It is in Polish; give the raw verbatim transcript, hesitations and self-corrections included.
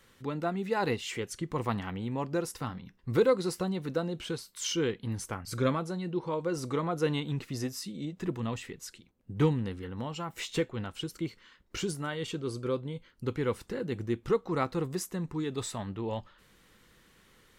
błędami wiary, świecki porwaniami i morderstwami. Wyrok zostanie wydany przez trzy instancje: Zgromadzenie Duchowe, Zgromadzenie Inkwizycji i Trybunał Świecki. Dumny wielmoża, wściekły na wszystkich, przyznaje się do zbrodni dopiero wtedy, gdy prokurator występuje do sądu o